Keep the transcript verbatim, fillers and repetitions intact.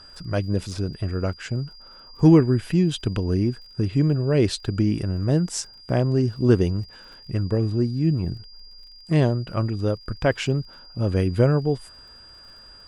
It's a magnificent introduction. Who would refuse to believe the human race to be an immense family living in brotherly union, and under the protection of a venerable